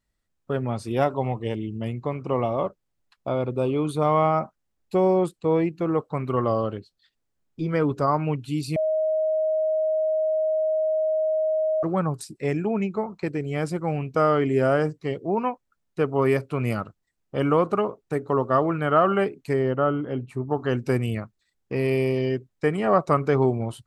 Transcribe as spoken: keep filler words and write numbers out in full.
Pues me hacía como que el main controlador. La verdad, yo usaba todos, toditos los controladores. Y me gustaba muchísimo. Bueno, sí, el único que tenía ese conjunto de habilidades que uno te podía stunear, el otro te colocaba vulnerable, que era el, el chupo que él tenía. Eh, tenía bastantes humos.